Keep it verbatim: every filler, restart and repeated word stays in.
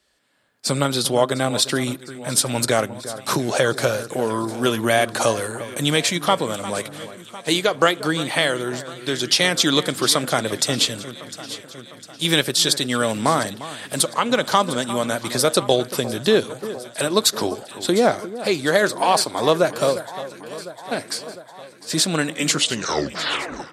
Sometimes it's walking down the street and someone's got a cool haircut or really rad color, and you make sure you compliment them. Like, hey, you got bright green hair. There's there's a chance you're looking for some kind of attention, even if it's just in your own mind. And so I'm going to compliment you on that because that's a bold thing to do, and it looks cool. So yeah, hey, your hair's awesome. I love that color. Thanks. See someone in an interesting